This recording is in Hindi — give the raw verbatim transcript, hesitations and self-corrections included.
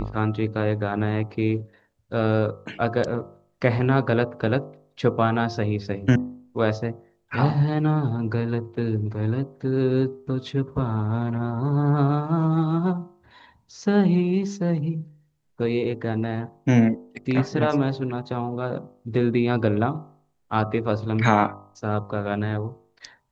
खान जी का एक गाना है कि अ, अगर कहना गलत गलत, छुपाना सही सही। हम्म, वो ऐसे, हाँ। कहना गलत गलत तो छुपाना सही सही। तो ये एक गाना है। हम्म काफी तीसरा मैं अच्छा। सुनना चाहूंगा दिल दियां गल्ला, आतिफ असलम हाँ। साहब का गाना है वो।